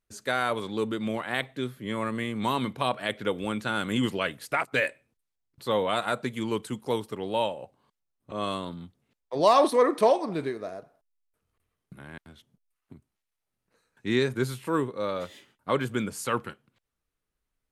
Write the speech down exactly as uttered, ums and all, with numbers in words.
Sky was a little bit more active. You know what I mean? Mom and Pop acted up one time, and he was like, "Stop that." So I, I think you're a little too close to the law. Um, the law was the one who told them to do that. Nah, yeah, this is true. Uh, I would have just been the serpent.